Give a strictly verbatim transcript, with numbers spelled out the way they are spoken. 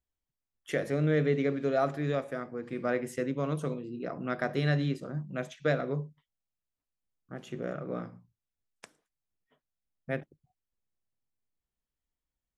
Cioè, secondo me vedi, capito, le altre isole a fianco, perché mi pare che sia tipo, non so come si chiama, una catena di isole, un arcipelago? Un arcipelago, eh. Eh,